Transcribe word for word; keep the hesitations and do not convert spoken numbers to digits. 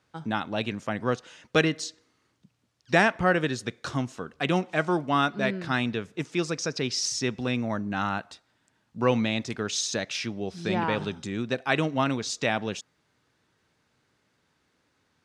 uh. not like it and find it gross. But it's, that part of it is the comfort. I don't ever want that mm. kind of, it feels like such a sibling or not romantic or sexual thing yeah. to be able to do that I don't want to establish